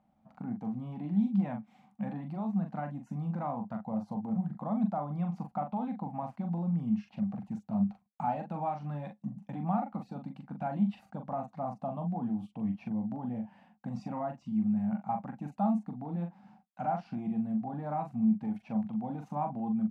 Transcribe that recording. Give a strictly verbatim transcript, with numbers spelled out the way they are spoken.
открыто. В ней религия, религиозная традиция не играла такой особой роли. Кроме того, немцев-католиков в Москве было меньше, чем протестантов. А это важная ремарка, все-таки католическое пространство, оно более устойчивое, более консервативное, а протестантское более расширенное, более размытое в чем-то, более свободное.